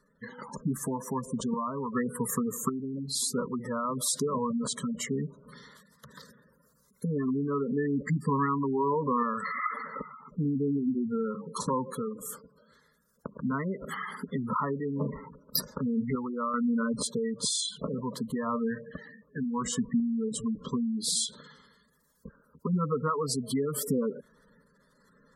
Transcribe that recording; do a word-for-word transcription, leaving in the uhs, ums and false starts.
Before fourth of July, we're grateful for the freedoms that we have still in this country. And we know that many people around the world are moving into the cloak of night and hiding. And here we are in the United States, able to gather and worship you as we please. We know that that was a gift that